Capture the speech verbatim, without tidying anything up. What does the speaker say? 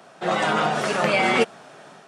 gitu ya.